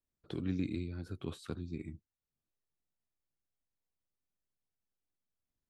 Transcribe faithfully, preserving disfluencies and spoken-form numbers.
تقولي لي ايه؟ عايزة توصلي لي ايه؟